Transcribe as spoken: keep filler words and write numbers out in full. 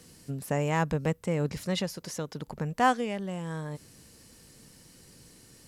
זה היה באמת עוד לפני שעשו את הסרט הדוקומנטרי עליה.